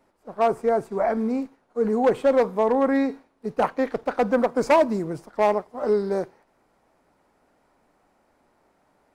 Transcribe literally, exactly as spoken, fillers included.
استقرار سياسي وأمني واللي هو شرط ضروري لتحقيق التقدم الاقتصادي والاستقرار